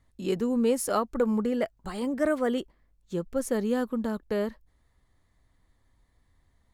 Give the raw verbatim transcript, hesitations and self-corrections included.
எதுவுமே சாப்பிட முடியல, பயங்கர வலி. எப்ப சரியாகும் டாக்டர்?